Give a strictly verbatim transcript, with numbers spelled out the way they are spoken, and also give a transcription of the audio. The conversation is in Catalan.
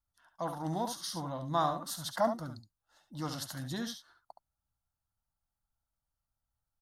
Els rumors sobre el mal s'escampen i els estrangers